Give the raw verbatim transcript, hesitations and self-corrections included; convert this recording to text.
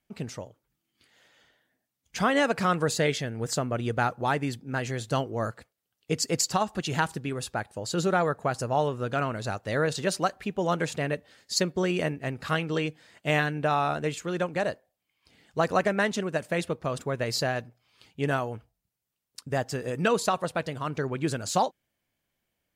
control. Trying to have a conversation with somebody about why these measures don't work. It's it's tough, but you have to be respectful. So this is what I request of all of the gun owners out there, is to just let people understand it simply and, and kindly, and uh, they just really don't get it. Like like I mentioned with that Facebook post where they said, you know, that uh, no self-respecting hunter would use an assault